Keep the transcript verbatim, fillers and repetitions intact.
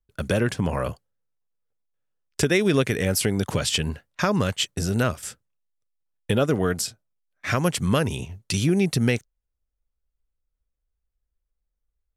a better tomorrow. Today we look at answering the question, how much is enough? In other words, how much money do you need to make